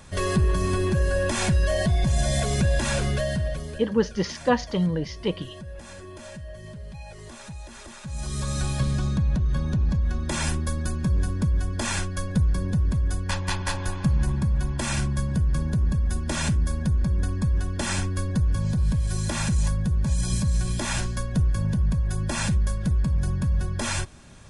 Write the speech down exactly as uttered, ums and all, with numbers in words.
It was disgustingly sticky.